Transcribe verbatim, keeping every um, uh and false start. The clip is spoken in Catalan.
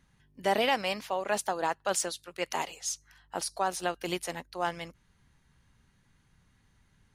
Darrerament fou restaurat pels seus propietaris, els quals la utilitzen actualment